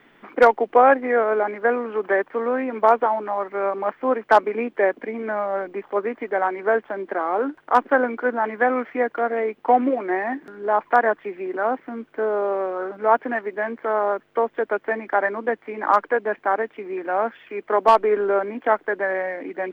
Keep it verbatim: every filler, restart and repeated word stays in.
preocupări la nivelul județului în baza unor măsuri stabilite prin dispoziții de la nivel central, astfel încât la nivelul fiecărei comune, la starea civilă, sunt luați în evidență toți cetățenii care nu dețin acte de stare civilă și probabil nici acte de identitate